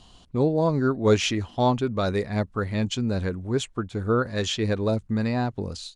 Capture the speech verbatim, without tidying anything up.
No longer was she haunted by the apprehension that had whispered to her as she had left Minneapolis,